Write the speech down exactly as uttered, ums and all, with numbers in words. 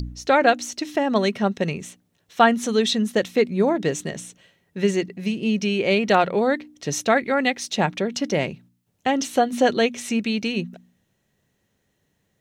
startups to family companies. Find solutions that fit your business. Visit V E D A dot org to start your next chapter today. And Sunset Lake C B D.